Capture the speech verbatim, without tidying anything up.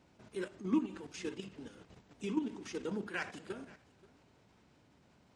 era l'unica opció digna i l'única opció democràtica